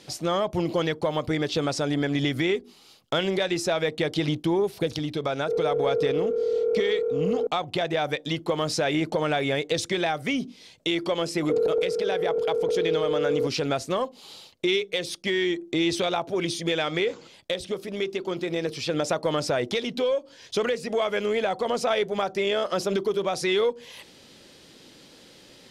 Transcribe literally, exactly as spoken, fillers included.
Pour nous connaître comment périmètre Cheikh Massan lui-même levé, on regarde ça avec Kelito, Fred Kelito Banat, collaborateur nous, que nous avons regardé avec lui comment ça y est, comment la rien. Est-ce que la vie est commencé, est-ce que la vie a fonctionné normalement dans le niveau Cheikh Massan? Et est-ce que, et soit la police ou l'armée, est-ce que vous mettez conteneur sur Cheikh Massan, comment ça y est? Kelito, sur plaisir pour avec nous là, comment ça y est pour matin, ensemble de côté passé yo?